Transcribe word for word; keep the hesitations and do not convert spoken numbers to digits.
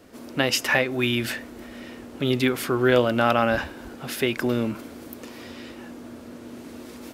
nice tight weave when you do it for real and not on a, a fake loom.